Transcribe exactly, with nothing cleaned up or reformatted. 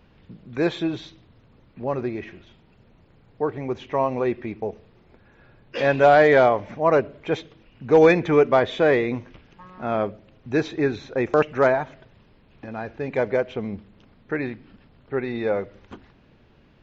This is one of the issues, working with strong lay people. And I uh, want to just go into it by saying uh, this is a first draft, and I think I've got some pretty, pretty uh,